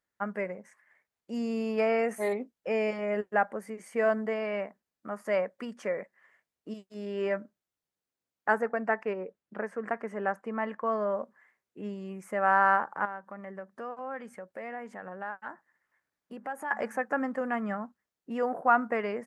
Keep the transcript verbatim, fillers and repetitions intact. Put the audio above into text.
amperes. Y es Okey. eh, la posición de, no sé, pitcher. Y, y haz de cuenta que resulta que se lastima el codo y se va a- con el doctor y se opera y shalala. Y pasa exactamente un año y un Juan Pérez